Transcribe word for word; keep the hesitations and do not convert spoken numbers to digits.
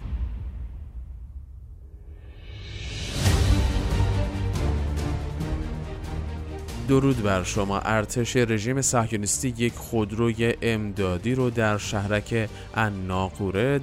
درود بر شما. ارتش رژیم صهیونیستی یک خودروی امدادی رو در شهرک الناقوره